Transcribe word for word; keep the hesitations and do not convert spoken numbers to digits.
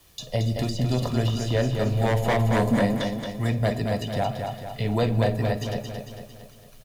édite aussi d'autres logiciels comme Warform Workbench, Grid Mathematica et Web Mathematica.